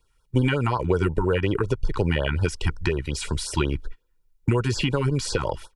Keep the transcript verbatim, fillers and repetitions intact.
We know not whether Baretti or the pickle man has kept Davies from sleep, nor does he know himself,